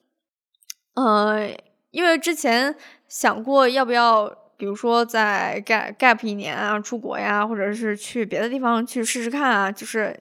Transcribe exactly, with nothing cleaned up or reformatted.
呃，因为之前想过要不要，比如说在 gap gap 一年啊，出国呀，或者是去别的地方去试试看啊，就是